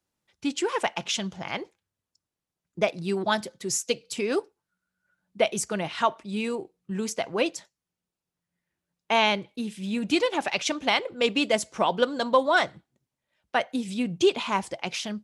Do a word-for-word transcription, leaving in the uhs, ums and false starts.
Did you have an action plan that you want to stick to that is going to help you lose that weight? And if you didn't have an action plan, maybe that's problem number one. But if you did have the action